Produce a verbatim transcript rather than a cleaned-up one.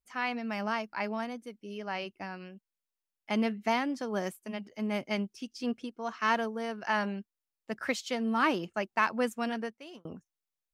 time in my life, I wanted to be like um, an evangelist and, and and teaching people how to live um, the Christian life. Like that was one of the things.